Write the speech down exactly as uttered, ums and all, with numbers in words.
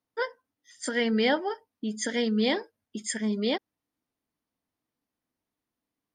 tettɣimiḍ, yettɣimi, yettɣimi.